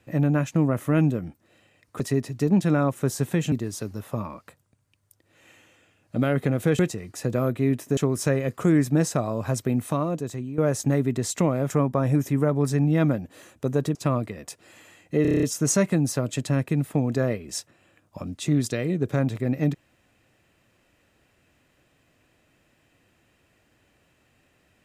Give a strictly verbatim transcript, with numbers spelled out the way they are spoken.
in a national referendum, it didn't allow for sufficient leaders of the FARC. American official critics had argued that she'll say a cruise missile has been fired at a U S Navy destroyer controlled by Houthi rebels in Yemen, but that it's target. It's the second such attack in four days. On Tuesday, the Pentagon indicated